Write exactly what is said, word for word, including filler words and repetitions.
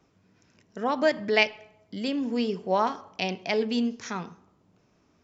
Robert Black Lim Hwee Hua and Alvin Pang